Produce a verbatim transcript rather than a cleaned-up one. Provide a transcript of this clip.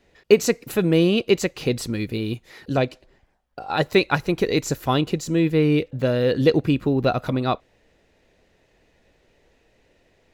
It's a for me, it's a kids movie. Like, I think I think it's a fine kids movie. The little people that are coming up